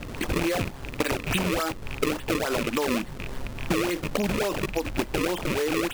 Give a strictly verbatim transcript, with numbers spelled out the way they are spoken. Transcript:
sería relativa este galardón. Y es curioso porque todos vemos